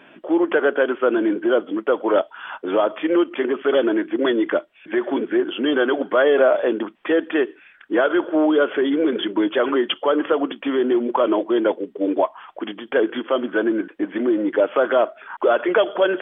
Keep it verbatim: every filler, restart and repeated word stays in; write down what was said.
kuru takatarisana nenzira dzinotakura zvatinotengeserana nedzimwe nyika dzekunze zvinoenda nekubhayira and tete yave kuuya seimwe nzvimbo yechange ichikwanisa kuti tive nemukana wekuenda kugungwa kuti tifambidzane nedzimwe nyika. Saka hatingakwanisa